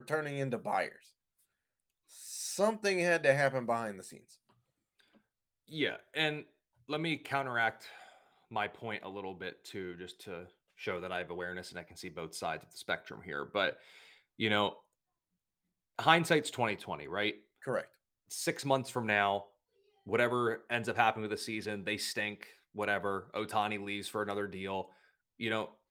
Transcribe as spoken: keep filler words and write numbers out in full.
turning into buyers. Something had to happen behind the scenes. Yeah, and let me counteract my point a little bit too, just to show that I have awareness and I can see both sides of the spectrum here. But, you know, hindsight's twenty twenty, right? Correct. Six months from now, whatever ends up happening with the season, they stink, whatever. Ohtani leaves for another deal. You know,